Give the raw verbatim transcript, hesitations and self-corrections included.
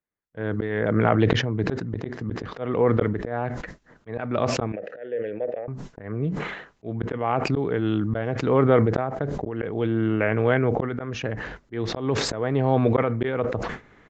آه، ب- من الابلكيشن بتكتب بتختار الاوردر بتاعك من قبل اصلا ما تكلم المطعم، فاهمني؟ وبتبعت له البيانات الاوردر بتاعتك وال- والعنوان وكل ده، مش هي- بيوصل له في ثواني، هو مجرد بيقرا